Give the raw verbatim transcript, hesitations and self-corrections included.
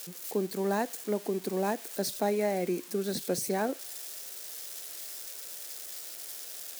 Controlat, no controlat, espai aeri d'ús especial,